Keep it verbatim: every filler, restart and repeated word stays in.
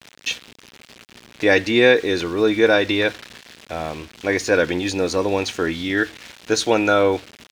The idea is a really good idea. Um, like I said, I've been using those other ones for a year. This one though,